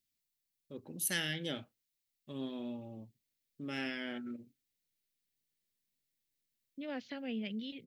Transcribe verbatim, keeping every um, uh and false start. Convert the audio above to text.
Ờ, cũng xa ấy nhở. Ờ, mà Nhưng mà sao mày lại nghĩ